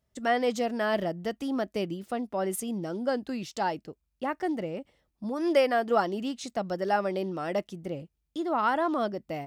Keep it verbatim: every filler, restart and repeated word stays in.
ಮ್ಯಾನೇಜರ್ನ ರದ್ದತಿ ಮತ್ತೆ refund policy ನಂಗಂತೂ ಇಷ್ಟ ಆಯ್ತು, ಯಾಕಂದ್ರೆ ಮುಂದೇನಾದ್ರೂ ಅನಿರೀಕ್ಷಿತ ಬದ್ಲಾವಣೆನ್ ಮಾಡಕ್ಕಿದ್ರೆ ಇದು ಆರಾಮ ಆಗತ್ತೆ.